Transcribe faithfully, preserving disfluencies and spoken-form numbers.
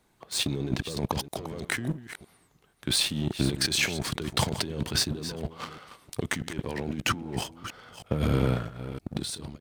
s'il n'en était pas encore convaincu, que si l'accession au fauteuil trente et un précédemment occupé par Jean Dutour euh, de Sœur